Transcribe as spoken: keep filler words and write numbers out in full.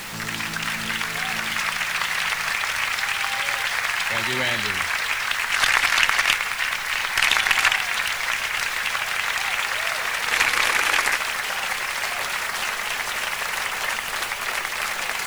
Thank you, Andy.